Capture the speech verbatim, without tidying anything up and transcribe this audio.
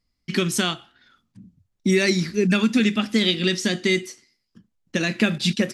comme ça. Et là, il- Naruto, il est par terre, il relève sa tête. T'as la cape du quatre